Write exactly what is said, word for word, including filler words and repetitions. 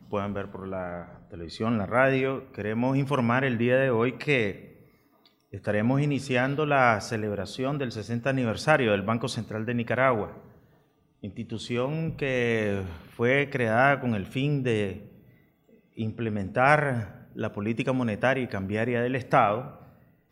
puedan ver por la televisión, la radio. Queremos informar el día de hoy que estaremos iniciando la celebración del sesenta aniversario del Banco Central de Nicaragua, institución que fue creada con el fin de implementar la política monetaria y cambiaria del Estado